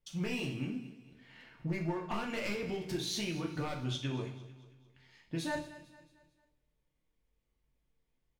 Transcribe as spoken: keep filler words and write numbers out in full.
mean we were unable to see what God was doing. Does that